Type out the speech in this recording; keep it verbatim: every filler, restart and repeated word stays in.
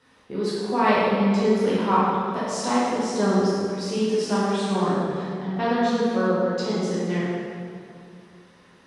It was quiet and intensely hot, with that stifling stillness that precedes a summer storm, and feathers and fur were tense in there.